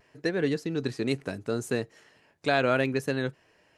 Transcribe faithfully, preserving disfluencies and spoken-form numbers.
Pero yo soy nutricionista, entonces, claro, ahora ingresé en el